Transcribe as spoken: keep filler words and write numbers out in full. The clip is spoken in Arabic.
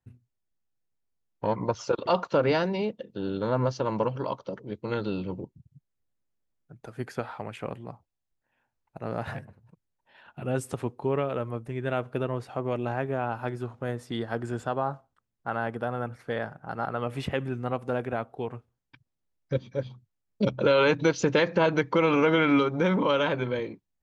هو بس الأكتر يعني اللي أنا مثلا بروح له أكتر بيكون الهبوط. انت فيك صحة ما شاء الله. انا انا يا اسطى في الكورة لما بنيجي نلعب كده انا واصحابي ولا حاجة، حجز خماسي حجز سبعة، انا يا جدعان انا نفاع، انا انا ما فيش حبل ان انا افضل اجري على الكورة. لو لقيت نفسي تعبت هدي الكرة للراجل اللي قدامي ورايح دماغي.